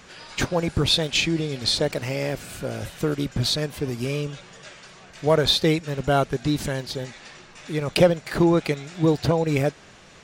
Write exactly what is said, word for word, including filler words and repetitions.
twenty percent shooting in the second half, uh, thirty percent for the game. What a statement about the defense. And, you know, Kevin Kuick and Will Toney had